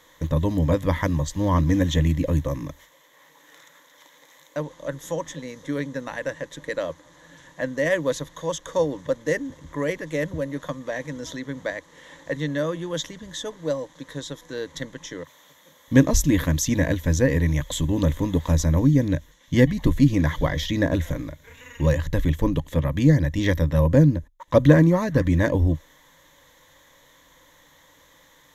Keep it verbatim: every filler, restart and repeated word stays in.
تضم مذبحا مصنوعا من الجليد أيضا. Unfortunately, during the night I had to get up, and there it was of course cold, but then great again when you come back in the sleeping bag, and you know you were sleeping so well because of the temperature. من أصل خمسين ألف زائر يقصدون الفندق سنويا، يبيت فيه نحو عشرين ألفا، ويختفي الفندق في الربيع نتيجة الذوبان قبل أن يعاد بناؤه